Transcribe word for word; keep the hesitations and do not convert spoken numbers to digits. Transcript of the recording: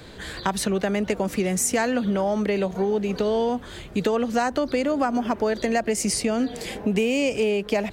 absolutamente confidencial, los nombres, los R U T y todo y todos los datos, pero vamos a poder tener la precisión de eh, que a las